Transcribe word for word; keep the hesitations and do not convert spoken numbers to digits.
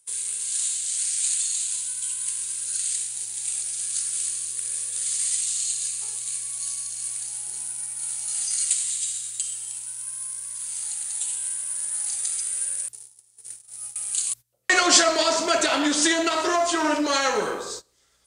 Madame, you see enough of your admirers.